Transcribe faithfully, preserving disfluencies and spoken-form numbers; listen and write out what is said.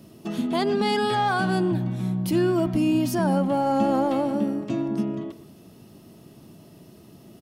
and made love into a piece of art.